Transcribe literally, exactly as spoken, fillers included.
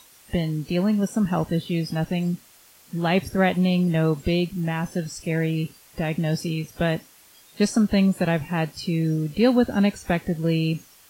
been dealing with some health issues, nothing life-threatening, no big, massive, scary diagnoses, but just some things that I've had to deal with unexpectedly